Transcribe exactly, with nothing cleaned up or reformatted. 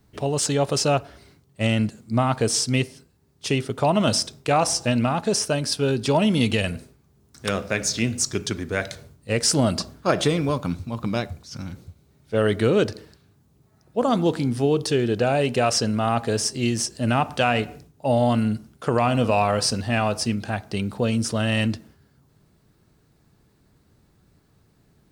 Policy Officer, and Marcus Smith, Chief Economist. Gus and Marcus, thanks for joining me again. Yeah, thanks, Gene. It's good to be back. Excellent. Hi, Gene. Welcome. Welcome back. So. Very good. What I'm looking forward to today, Gus and Marcus, is an update on coronavirus and how it's impacting Queensland.